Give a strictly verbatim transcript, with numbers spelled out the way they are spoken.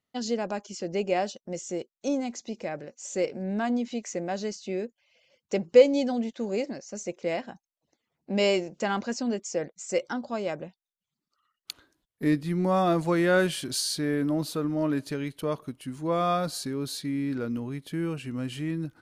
énergie là-bas qui se dégage, mais c'est inexplicable. C'est magnifique, c'est majestueux. T'es baigné dans du tourisme, ça c'est clair, mais t'as l'impression d'être seul. C'est incroyable. Et dis-moi, un voyage, c'est non seulement les territoires que tu vois, c'est aussi la nourriture, j'imagine.